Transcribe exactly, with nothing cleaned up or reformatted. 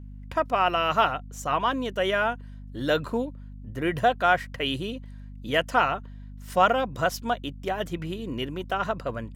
ठपालाः सामान्यतया लघु, दृढकाष्ठैः, यथा फर, भस्म इत्यादिभिः निर्मिताः भवन्ति।